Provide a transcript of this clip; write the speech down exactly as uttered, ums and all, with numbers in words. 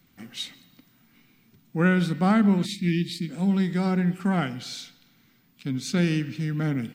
Whereas the Bible states that only God in Christ can save humanity.